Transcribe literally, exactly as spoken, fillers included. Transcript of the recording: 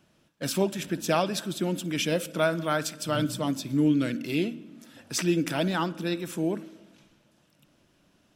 Es folgt die Spezialdiskussion zum Geschäft dreiunddreißig zweiundzwanzig null neun E. Es liegen keine Anträge vor.